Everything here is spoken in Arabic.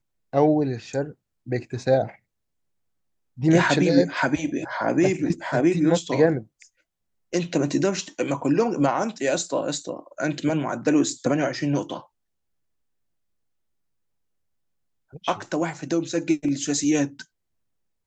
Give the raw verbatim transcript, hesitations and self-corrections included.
أول الشرق باكتساح. دي يا ماتش حبيبي لعب حبيبي حبيبي اتليست حبيبي ستين يا ماتش اسطى. جامد. انت ما تقدرش ت- ما كلهم ما انت يا اسطى يا اسطى انت مان معدله ثمانية وعشرين نقطه، ماشي. اكتر واحد في الدوري مسجل ثلاثيات.